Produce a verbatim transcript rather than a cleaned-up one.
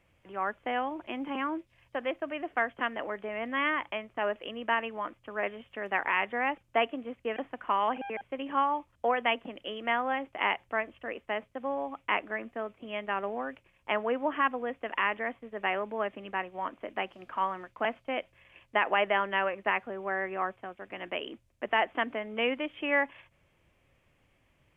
yard sale in town. So this will be the first time that we're doing that, and so if anybody wants to register their address, they can just give us a call here at City Hall, or they can email us at front street festival at greenfield t n dot org, and we will have a list of addresses available. If anybody wants it, they can call and request it. That way they'll know exactly where yard sales are going to be. But that's something new this year.